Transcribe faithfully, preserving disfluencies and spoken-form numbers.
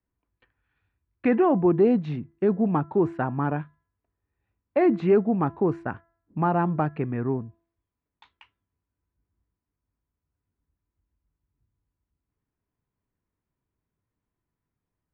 Kedu obodo eji egwu Makossa mara? Eji egwu Makossa mara mba Cameroon.